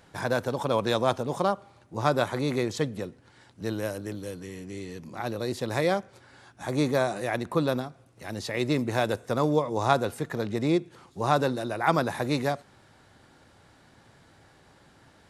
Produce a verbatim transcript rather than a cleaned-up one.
الاتحادات الأخرى والرياضات الأخرى، وهذا حقيقة يسجل لمعالي رئيس الهيئة. حقيقة يعني كلنا يعني سعيدين بهذا التنوع وهذا الفكر الجديد وهذا العمل. حقيقة